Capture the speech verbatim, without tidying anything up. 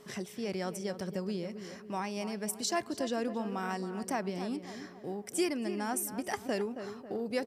خلفية رياضية وتغذوية معينة، بس بيشاركوا تجاربهم مع المتابعين، وكثير من الناس بيتأثروا وبيعتبروا